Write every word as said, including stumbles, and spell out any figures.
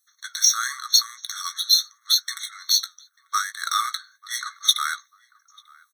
The design of some of the houses was influenced by the art deco style.